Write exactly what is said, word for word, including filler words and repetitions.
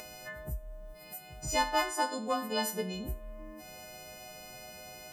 Siapkan satu buah gelas bening.